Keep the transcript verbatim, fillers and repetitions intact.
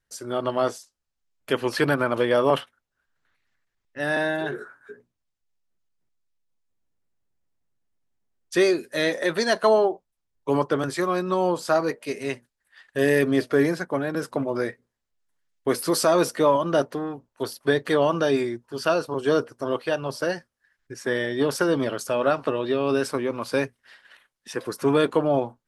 sino nomás que funcione en el navegador. Eh, sí, eh, en fin y al cabo, como te menciono, él no sabe que eh, eh, mi experiencia con él es como de, pues tú sabes qué onda, tú pues ve qué onda y tú sabes, pues yo de tecnología no sé. Dice, yo sé de mi restaurante, pero yo de eso yo no sé. Dice, pues tú ve cómo